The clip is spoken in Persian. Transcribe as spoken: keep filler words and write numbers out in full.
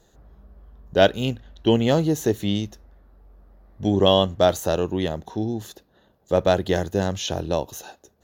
در این دنیای سفید بوران بر سر و رویم کوفت و بر گرده‌ام شلاق زد.